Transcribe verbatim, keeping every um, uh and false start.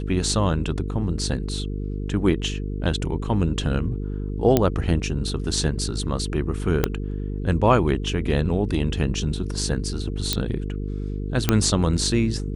to be assigned to the common sense, to which, as to a common term, all apprehensions of the senses must be referred, and by which again all the intentions of the senses are perceived, as when someone sees